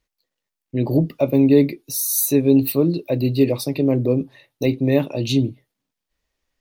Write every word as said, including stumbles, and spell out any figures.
Le groupe Avenged Sevenfold a dédié leur cinquième album, Nightmare, à Jimmy.